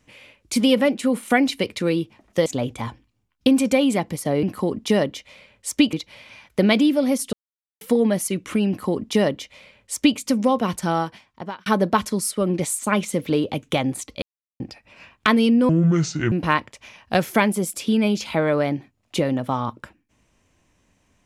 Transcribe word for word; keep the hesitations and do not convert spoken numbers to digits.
to the eventual French victory thirty years later. In today's episode, Court Judge speaks the medieval historian, former Supreme Court judge, speaks to Rob Attar about how the battle swung decisively against England and the enormous impact of France's teenage heroine, Joan of Arc.